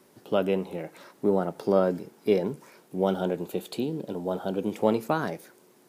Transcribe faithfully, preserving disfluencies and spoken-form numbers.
plug in here. We want to plug in one hundred fifteen and one hundred twenty-five.